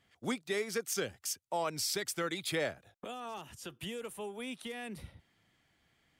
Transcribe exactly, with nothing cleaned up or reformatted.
Weekdays at six on six thirty C H E D. Oh, it's a beautiful weekend.